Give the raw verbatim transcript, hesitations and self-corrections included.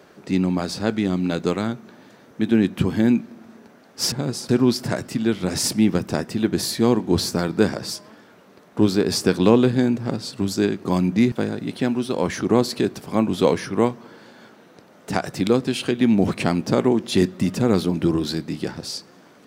دین و مذهبی هم ندارن. میدونید تو هند سه روز تعطیل رسمی و تعطیل بسیار گسترده هست. روز استقلال هند هست، روز گاندی و یکی هم روز عاشوراست که اتفاقا روز عاشورا تعطیلاتش خیلی محکمتر و جدیتر از اون دو روز دیگه هست.